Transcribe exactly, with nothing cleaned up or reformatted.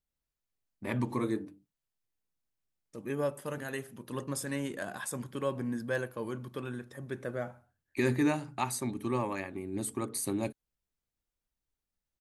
بحب الكوره جدا. طب ايه بقى بتتفرج عليه في بطولات مثلا؟ ايه احسن بطولة بالنسبة لك، او ايه البطولة اللي بتحب تتابعها؟ كده كده احسن بطوله يعني الناس كلها بتستناها